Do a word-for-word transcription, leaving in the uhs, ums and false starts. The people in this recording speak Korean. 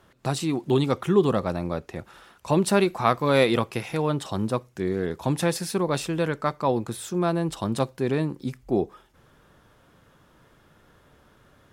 다시 논의가 글로 돌아가는 것 같아요. 검찰이 과거에 이렇게 해온 전적들, 검찰 스스로가 신뢰를 깎아온 그 수많은 전적들은 있고